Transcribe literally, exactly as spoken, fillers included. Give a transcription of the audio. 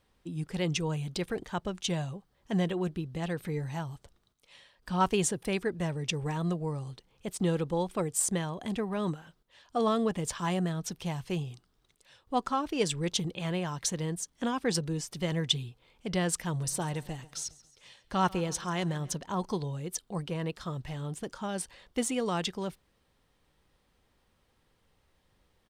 you could enjoy a different cup of joe and that it would be better for your health. Coffee is a favorite beverage around the world. It's notable for its smell and aroma, along with its high amounts of caffeine. While coffee is rich in antioxidants and offers a boost of energy, it does come with side effects. Coffee has high amounts of alkaloids, organic compounds that cause physiological effects